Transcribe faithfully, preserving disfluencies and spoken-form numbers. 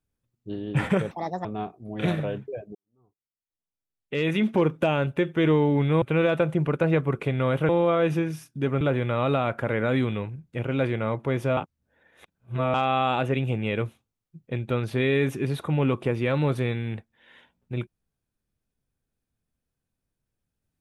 Y Para casa. persona muy a relleno, ¿no? Es importante, pero uno no le da tanta importancia porque no es a veces de pronto relacionado a la carrera de uno, es relacionado pues a, a, a ser ingeniero. Entonces, eso es como lo que hacíamos en, en el